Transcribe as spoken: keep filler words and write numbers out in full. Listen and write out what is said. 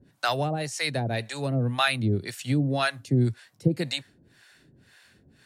Now, while I say that, I do want to remind you, if you want to take a deep